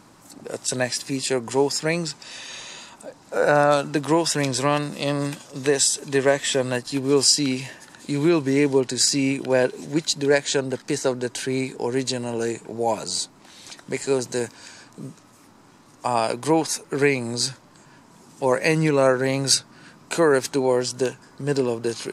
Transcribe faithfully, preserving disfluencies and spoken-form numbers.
That's the next feature, growth rings. Uh, the growth rings run in this direction, that you will see, you will be able to see where which direction the pith of the tree originally was, because the uh, growth rings or annular rings curve towards the middle of the tr